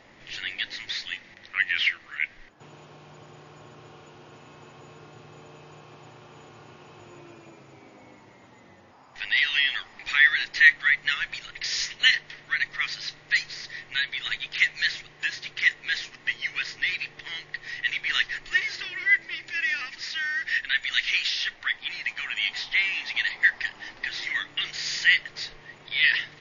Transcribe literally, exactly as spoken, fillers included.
So then get some sleep. I guess you're right. If an alien or pirate attacked right now, I'd be like slapped right across his face. And I'd be like, you can't mess with this, you can't mess with the U S Navy, punk. And he'd be like, please don't hurt me, petty officer. And I'd be like, hey, shipwreck, you need to go to the exchange and get a haircut because you are unsat. Yeah.